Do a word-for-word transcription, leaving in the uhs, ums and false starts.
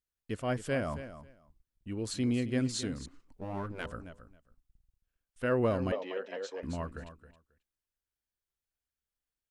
If I fail, you will see me again soon, or never. Farewell, my dear, excellent Margaret.